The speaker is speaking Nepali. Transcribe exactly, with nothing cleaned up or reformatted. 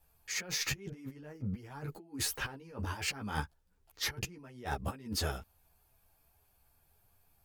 षष्ठी देवीलाई बिहारको स्थानीय भाषामा छठी मैया भनिन्छ।